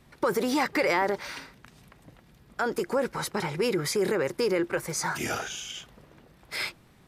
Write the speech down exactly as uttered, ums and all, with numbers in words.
Podría crear anticuerpos para el virus y revertir el proceso. Dios.